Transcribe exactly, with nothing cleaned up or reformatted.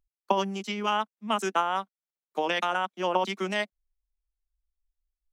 こんにちは、マスター。これからよろしくね。